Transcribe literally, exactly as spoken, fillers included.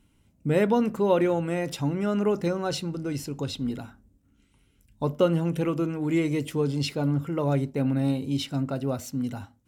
매번 그 어려움에 정면으로 대응하신 분도 있을 것입니다. 어떤 형태로든 우리에게 주어진 시간은 흘러가기 때문에 이 시간까지 왔습니다.